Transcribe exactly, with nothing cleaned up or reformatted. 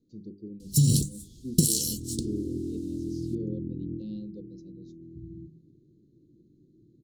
Siento que uno está súper en la sesión, meditando, pensando en su...